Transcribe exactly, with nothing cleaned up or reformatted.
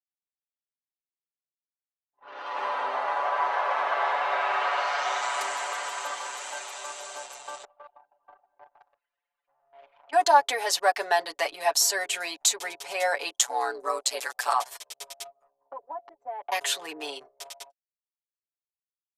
Your doctor has recommended that you have surgery to repair a torn rotator cuff. But what does that actually mean?